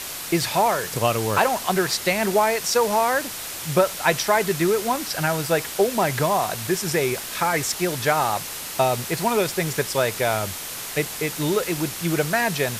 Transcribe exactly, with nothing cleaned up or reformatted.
is hard. It's a lot of work. I don't understand why it's so hard, but I tried to do it once, and I was like, oh my god, this is a high-skill job. Um, it's one of those things that's like, uh, it, it, it would you would imagine